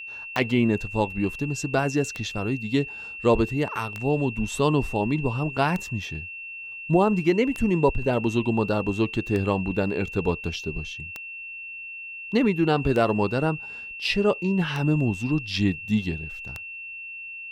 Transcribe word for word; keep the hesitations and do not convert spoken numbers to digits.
اگه این اتفاق بیفته مثل بعضی از کشورهای دیگه رابطه اقوام و دوستان و فامیل با هم قطع میشه. ما هم دیگه نمیتونیم با پدر بزرگ و مادر بزرگ که تهران بودن ارتباط داشته باشیم. نمیدونم پدر و مادرم چرا این همه موضوع رو جدی گرفتن.